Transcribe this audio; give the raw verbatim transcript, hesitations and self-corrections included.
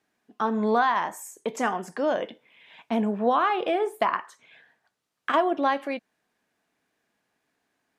unless it sounds good. And why is that? I would like for you